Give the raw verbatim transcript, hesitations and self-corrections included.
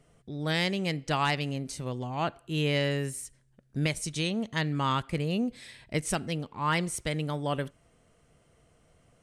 learning and diving into a lot is messaging and marketing. It's something I'm spending a lot of